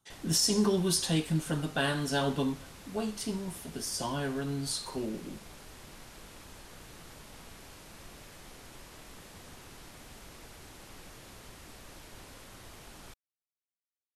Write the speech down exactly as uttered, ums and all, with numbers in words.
The single was taken from the band's album Waiting for the Siren's Call.